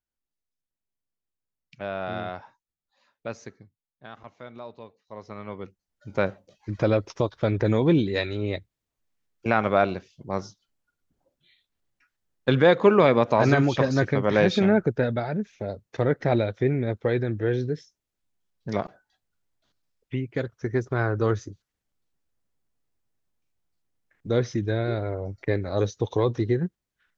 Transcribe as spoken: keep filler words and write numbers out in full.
مم. آه بس كده. يعني حرفيا لا اطاق، خلاص انا نوبل انتهت. انت لا تطاق فانت نوبل يعني ايه؟ لا انا بألف بهزر، الباقي كله هيبقى انا تعظيم مك... انا شخصي كنت حاسس فبلاش ان انا يعني. كنت بعرف، اتفرجت على فيلم برايد اند بريجديس. لا. في كاركتر اسمها دارسي. دارسي ده كان ارستقراطي كده،